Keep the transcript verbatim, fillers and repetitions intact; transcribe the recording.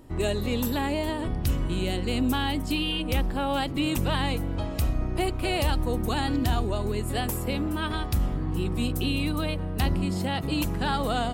Galilaya, yale maji yakawa divai. Peke yako Bwana waweza sema, hivi iwe na kisha ikawa.